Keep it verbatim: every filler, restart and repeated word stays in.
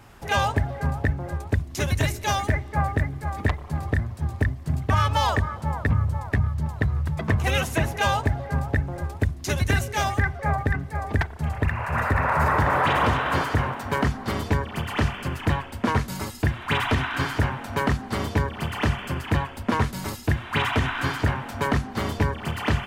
Go to the disco. Vamos. Que little Cisco. To the disco.